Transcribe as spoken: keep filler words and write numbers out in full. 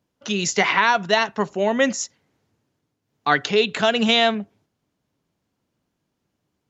rookies to have that performance are Cade Cunningham